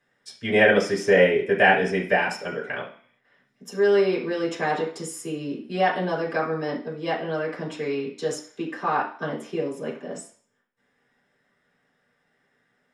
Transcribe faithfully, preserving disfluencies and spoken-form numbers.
unanimously say that that is a vast undercount. It's really, really tragic to see yet another government of yet another country just be caught on its heels like this.